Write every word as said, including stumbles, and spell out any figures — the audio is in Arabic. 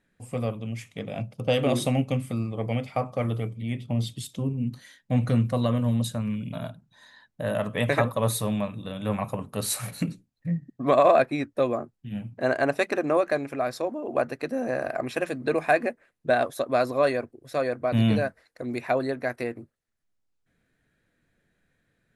فيلر دي مشكلة. انت تقريبا اصلا ممكن في ال أربعمية حلقة اللي تربليتهم سبيستون ممكن نطلع منهم مثلا آه، أربعين حلقة بس هم اللي لهم علاقة بالقصة. ما اه اكيد طبعا. مم. انا انا فاكر ان هو كان في العصابه، وبعد كده مش عارف اداله حاجه، بقى قص- بقى صغير قصير، بعد مم. كده كان بيحاول يرجع تاني.